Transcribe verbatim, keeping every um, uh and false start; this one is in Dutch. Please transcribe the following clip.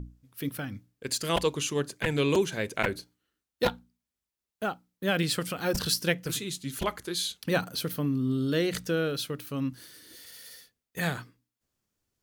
Vind ik fijn. Het straalt ook een soort eindeloosheid uit. Ja, ja, ja die soort van uitgestrekte... Precies, die vlaktes. Ja, een soort van leegte, een soort van... Ja,